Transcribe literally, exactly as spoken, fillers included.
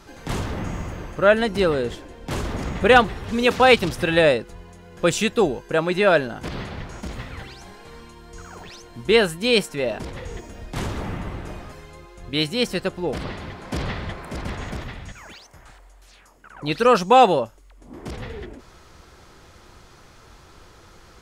Правильно делаешь. Прям мне по этим стреляет. По щиту. Прям идеально. Бездействие. Бездействие это плохо. Не трожь бабу.